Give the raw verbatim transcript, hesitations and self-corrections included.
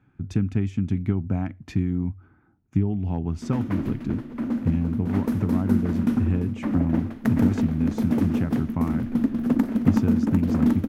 The temptation to go back to the old law was self-inflicted, and the, the writer doesn't hedge from addressing this in, in chapter five. He says things like, you